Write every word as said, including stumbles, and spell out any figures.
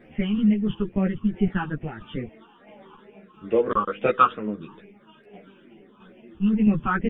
ceni nego što korisnici sada plaćaju. Dobro, šta tačno nudite? Nudimo paket